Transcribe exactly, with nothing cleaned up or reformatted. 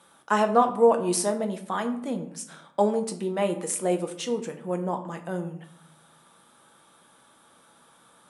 I have not brought you so many fine things, only to be made the slave of children who are not my own.